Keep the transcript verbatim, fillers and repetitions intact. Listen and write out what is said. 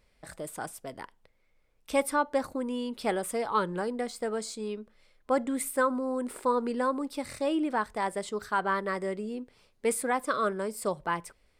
اختصاص بدن. کتاب بخونیم، کلاس‌های آنلاین داشته باشیم، با دوستامون، فامیلامون که خیلی وقت ازشون خبر نداریم به صورت آنلاین صحبت کنیم.